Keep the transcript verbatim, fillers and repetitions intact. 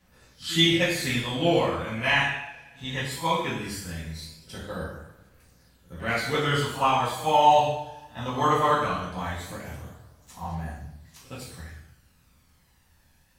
She had seen the Lord, and that he had spoken these things to her. The grass withers, the flowers fall, and the word of our God abides forever. Amen. Let's pray.